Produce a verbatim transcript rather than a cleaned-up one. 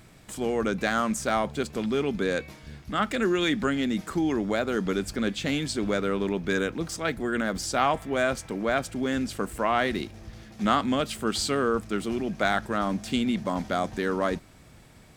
Florida down south just a little bit. Not going to really bring any cooler weather, but it's going to change the weather a little bit. It looks like we're going to have southwest to west winds for Friday. Not much for surf. There's a little background teeny bump out there right